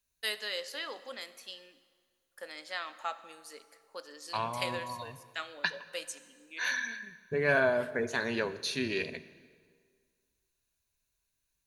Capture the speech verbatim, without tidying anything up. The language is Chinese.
对对，所以我不能听可能像 pop music 或者是 Taylor 哦，Swift 当我的背景音乐。这个非常有趣耶。